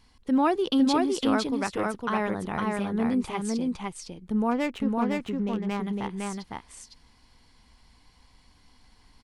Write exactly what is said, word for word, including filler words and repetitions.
The more the ancient, the more the historical, ancient historical records, records of Ireland are examined and tested, the more their truthfulness is made manifest. manifest.